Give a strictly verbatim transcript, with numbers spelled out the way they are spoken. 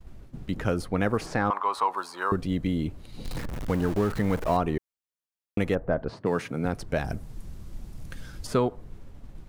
because whenever sound goes over zero D B, when you're working with audio, you're going to get that distortion, and that's bad. So